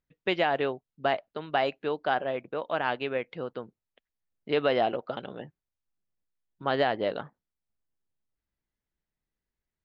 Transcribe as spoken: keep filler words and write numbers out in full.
पे जा रहे हो, बाइ तुम बाइक पे हो, कार राइड पे हो और आगे बैठे हो तुम, ये बजा लो कानों में, मजा आ जाएगा।